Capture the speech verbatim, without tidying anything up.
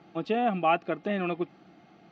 पहुँचे, हम बात करते हैं। इन्होंने कुछ